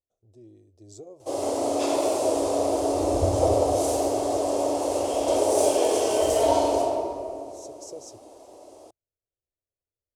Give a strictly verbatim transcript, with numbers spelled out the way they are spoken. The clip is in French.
des, des œuvres. Ça, c'est